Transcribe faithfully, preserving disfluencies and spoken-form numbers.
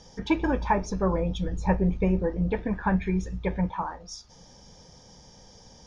Particular types of arrangements have been favored in different countries at different times.